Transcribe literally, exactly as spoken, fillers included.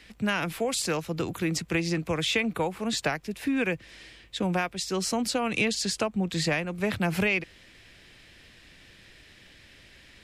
na een voorstel van de Oekraïense president Poroshenko voor een staakt het vuren. Zo'n wapenstilstand zou een eerste stap moeten zijn op weg naar vrede.